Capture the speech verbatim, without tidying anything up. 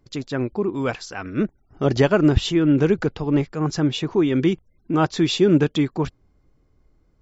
직장 꿀 우아삼 어자가르 시운들 그 토그네 깡참 시후 연비 나츠 시운들 꿀